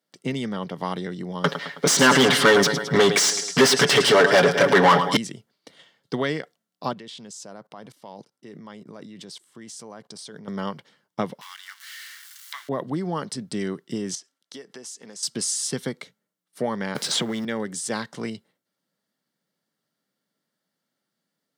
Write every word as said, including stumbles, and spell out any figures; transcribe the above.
any amount of audio you want. But snapping into frames makes this particular edit that we want easy. The way Audition is set up by default, it might let you just free select a certain amount of audio. But what we want to do is get this in a specific format so we know exactly